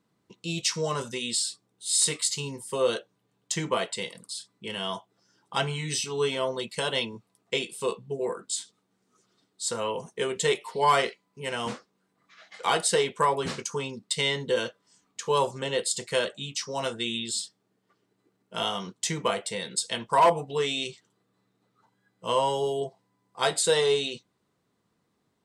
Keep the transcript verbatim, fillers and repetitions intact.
each one of these sixteen foot two by tens. You know, I'm usually only cutting eight foot boards, so it would take quite, you know, I'd say probably between ten to twelve minutes to cut each one of these um, two by tens, and probably, oh, I'd say